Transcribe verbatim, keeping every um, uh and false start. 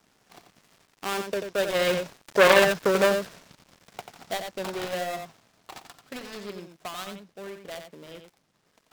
on Facebook, a Twitter, sort of. That's going to be uh, pretty easy to find, or you could actually make.